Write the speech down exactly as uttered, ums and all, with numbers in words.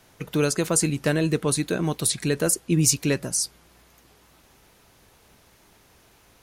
Estructuras que facilitan el depósito de motocicletas y bicicletas.